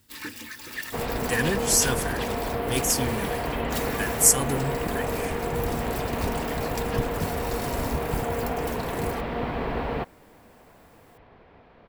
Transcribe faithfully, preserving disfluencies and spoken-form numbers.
Damage suffered makes you knowing that seldom rich.